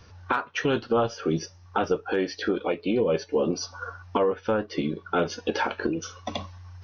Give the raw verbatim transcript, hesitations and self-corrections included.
Actual adversaries, as opposed to idealized ones, are referred to as attackers.